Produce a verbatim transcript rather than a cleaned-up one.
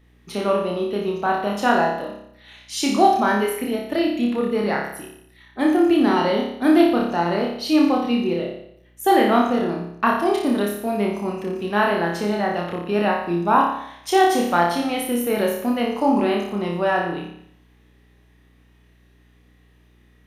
celor venite din partea cealaltă. Și Gottman descrie trei tipuri de reacții: întâmpinare, îndepărtare și împotrivire. Să le luăm pe rând. Atunci când răspundem cu întâmpinare la cererea de apropiere a cuiva, ceea ce facem este să-i răspundem congruent cu nevoia lui.